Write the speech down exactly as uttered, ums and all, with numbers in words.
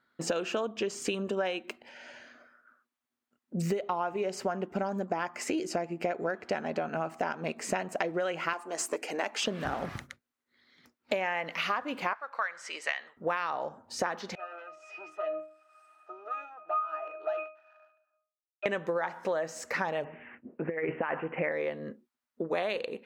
Social just seemed like the obvious one to put on the back seat so I could get work done. I don't know if that makes sense. I really have missed the connection though. And happy Capricorn season. Wow. Sagittarius season flew by like in a breathless kind of very Sagittarian way.